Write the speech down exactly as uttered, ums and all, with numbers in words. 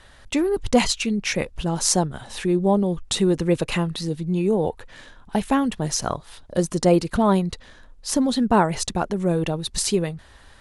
During a pedestrian trip last summer through one or two of the river counties of New York, I found myself, as the day declined, somewhat embarrassed about the road I was pursuing.